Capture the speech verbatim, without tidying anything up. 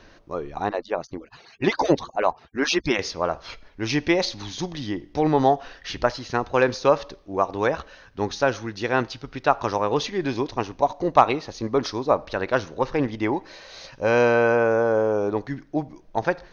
Il ouais, n'y a rien à dire à ce niveau-là. Les contres, alors, le G P S, voilà. Le G P S, vous oubliez. Pour le moment, je ne sais pas si c'est un problème soft ou hardware. Donc ça, je vous le dirai un petit peu plus tard quand j'aurai reçu les deux autres. Hein, je vais pouvoir comparer, ça c'est une bonne chose. Au pire des cas, je vous referai une vidéo. Euh, donc, en fait,